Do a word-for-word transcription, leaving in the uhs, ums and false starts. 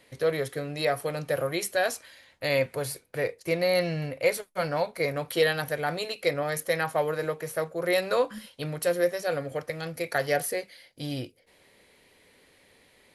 que un día fueron terroristas, eh, pues pre- tienen eso, ¿no? Que no quieran hacer la mili, que no estén a favor de lo que está ocurriendo y muchas veces a lo mejor tengan que callarse y